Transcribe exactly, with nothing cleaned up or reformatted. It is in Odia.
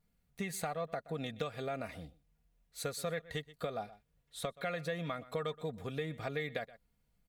ରାତି ସାର ତାକୁ ନିଦ ହେଲା ନାହିଁ, ଶେଷରେ ଠିକ୍ କଲା, ସକାଳେ ଯାଇ ମାଙ୍କଡ଼କୁ ଭୁଲେଇ ଭାଲେଇ ଡାକି